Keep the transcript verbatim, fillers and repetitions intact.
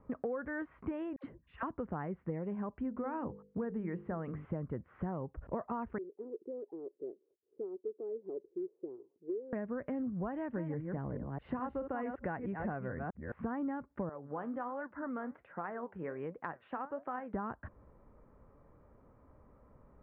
Order stage. Shopify's there to help you grow. Whether you're selling scented soap or offering outdoor outfits, Shopify helps you sell. Wherever and whatever you're selling, Shopify's got you covered. Sign up for a one dollar per month trial period at shopify dot com.